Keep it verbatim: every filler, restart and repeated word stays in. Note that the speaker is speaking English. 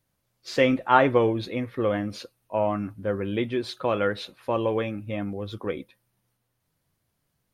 Saint Ivo's influence on the religious scholars following him was great.